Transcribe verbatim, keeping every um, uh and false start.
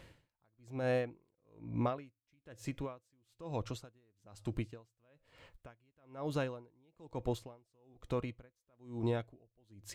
ak by sme mali čítať situáciu z toho, čo sa deje v zastupiteľstve, tak je tam naozaj len niekoľko poslancov, ktorí predstavujú nejakú opozíciu.